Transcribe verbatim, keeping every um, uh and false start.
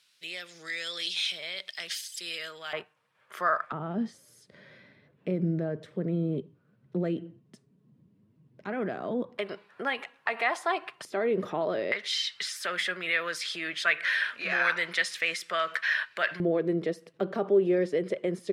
really hit, I feel like, for us in the twenty late, I don't know. And, like, I guess, like, starting college, social media was huge, like, yeah. more than just Facebook, but more than just a couple years into Instagram.